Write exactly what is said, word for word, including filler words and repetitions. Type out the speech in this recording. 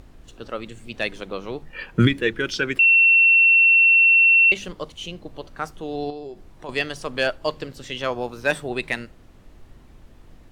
Piotrowicz, witaj Grzegorzu. Witaj Piotrze, witaj. W dzisiejszym odcinku podcastu powiemy sobie o tym, co się działo w zeszły weekend